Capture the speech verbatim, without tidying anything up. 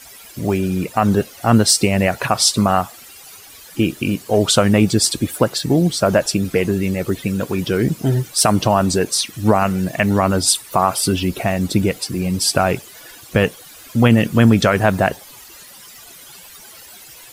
we under, understand our customer. It, it also needs us to be flexible, so that's embedded in everything that we do. Mm-hmm. Sometimes it's run and run as fast as you can to get to the end state. But when it when we don't have that